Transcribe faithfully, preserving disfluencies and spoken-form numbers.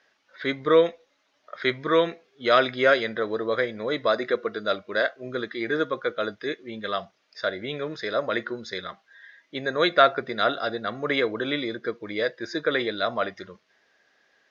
ஃபிப்ரோம் ஃபிப்ரோமியால்கியா என்ற ஒரு வகை நோய் பாதிக்கப்பட்டிருந்தால் கூட உங்களுக்கு இடது பக்க கழுத்து வீங்கலாம் சாரி வீங்கவும் செய்யலாம், வலிக்கவும் செய்யலாம். இந்த நோய் தாக்கத்தினால் அது நம்முடைய உடலில் இருக்கக்கூடிய திசுக்களை எல்லாம் அழித்திடும்.